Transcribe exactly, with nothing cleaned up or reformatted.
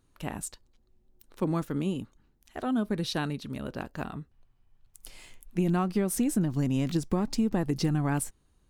cast. For more from me, head on over to Shani Jamila dot com. The inaugural season of Lineage is brought to you by the generosity